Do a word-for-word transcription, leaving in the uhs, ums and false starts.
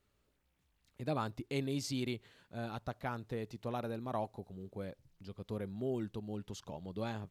E davanti En-Nesyri, eh, attaccante titolare del Marocco, comunque giocatore molto molto scomodo, eh?